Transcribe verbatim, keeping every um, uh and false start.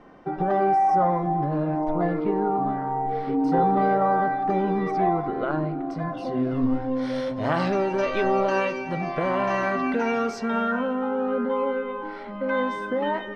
Place on earth where you tell me all the things you'd like to do. I heard that you like the bad girls, honey. Is that